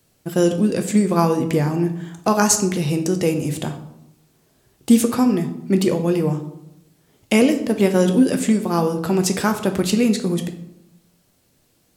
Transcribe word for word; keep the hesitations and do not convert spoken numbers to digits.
reddet ud af flyvraget i bjergene, og resten bliver hentet dagen efter. De er forkomne, men de overlever. Alle, der bliver reddet ud af flyvraget, kommer til kræfter på chilenske hospitaler.